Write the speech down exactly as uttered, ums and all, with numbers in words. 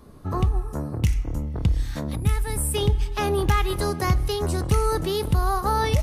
I never seen anybody do the things you do before.